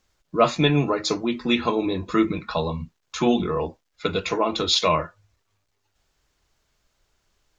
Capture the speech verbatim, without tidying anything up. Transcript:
Ruffman writes a weekly home improvement column, "Tool Girl", for the "Toronto Star".